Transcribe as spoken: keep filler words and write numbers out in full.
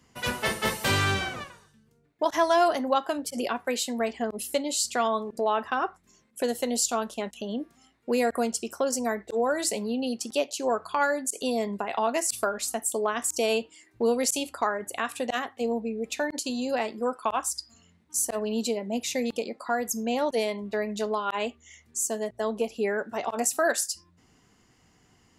Well, hello and welcome to the Operation Right Home Finish Strong blog hop for the Finish Strong campaign. We are going to be closing our doors and you need to get your cards in by August first. That's the last day we'll receive cards. After that, they will be returned to you at your cost. So we need you to make sure you get your cards mailed in during July so that they'll get here by August first.